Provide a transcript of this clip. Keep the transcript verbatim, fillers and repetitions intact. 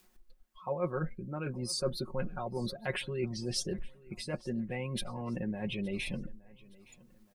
However, none of these subsequent albums actually existed, except in Bang's own imagination.